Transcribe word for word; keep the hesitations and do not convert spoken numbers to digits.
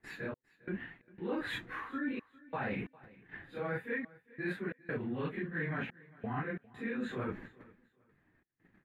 It looks pretty light, so I figured this would end up looking pretty much wanted to, so I